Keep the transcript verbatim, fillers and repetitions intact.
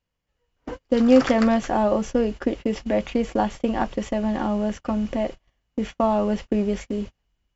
The new cameras are also equipped with batteries lasting up to Seven hours compared with four hours previously